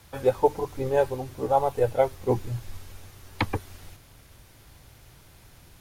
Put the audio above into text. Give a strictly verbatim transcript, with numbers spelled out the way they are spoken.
Viajó por Crimea con un programa teatral propio.